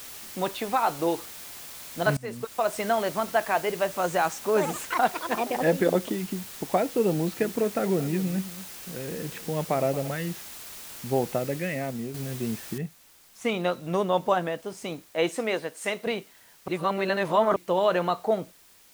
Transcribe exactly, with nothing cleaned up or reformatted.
motivador. Na hora que você escuta, fala assim, não, levanta da cadeira e vai fazer as coisas. É pior que, que quase toda música é protagonismo, né? É tipo uma parada mais voltada a ganhar mesmo, né? Vencer. Sim, no, no No Power Metal, sim. É isso mesmo, é sempre vamos, vamos, vitória, uma conquista.